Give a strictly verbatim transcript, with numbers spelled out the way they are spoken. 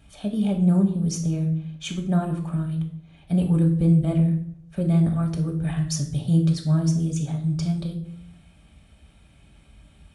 If Hetty had known he was there, she would not have cried, and it would have been better, for then Arthur would perhaps have behaved as wisely as he had intended.